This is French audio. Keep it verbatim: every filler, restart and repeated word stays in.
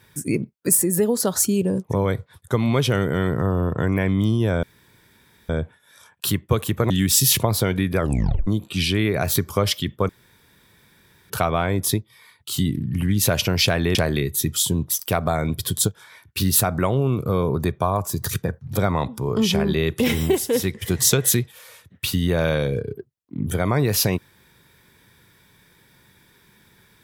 C'est, c'est zéro sorcier, là. Ouais, ouais. Comme moi, j'ai un, un, un, un ami euh, euh, qui est pas qui est pas dans le milieu aussi. Je pense que c'est un des derniers amis que j'ai assez proche qui est pas dans le travail, tu sais. Qui, lui, s'est acheté un chalet, chalet, tu sais, puis c'est une petite cabane, puis tout ça. Puis sa blonde, euh, au départ, tu sais, tripait vraiment pas. Mm-hmm. Chalet, puis mystique, puis tout ça, tu sais. Puis euh, vraiment, il y a cinq